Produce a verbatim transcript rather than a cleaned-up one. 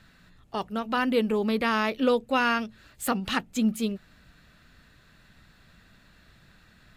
ออกนอกบ้านเรียนรู้ไม่ได้โลกกว้างสัมผัสจริงๆ